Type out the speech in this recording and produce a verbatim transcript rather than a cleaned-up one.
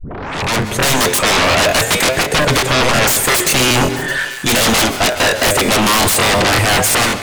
I'm playing with trauma. I, I think I picked up guitar when I was fifteen. You know, my, I, I think my mom saw I had some